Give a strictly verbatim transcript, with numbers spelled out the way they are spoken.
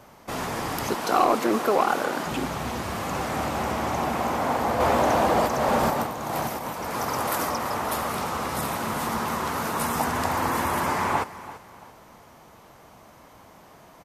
It's a tall drink of water.